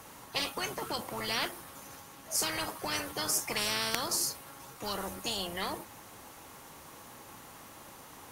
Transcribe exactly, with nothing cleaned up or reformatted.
El cuento popular son los cuentos creados por ti, ¿no?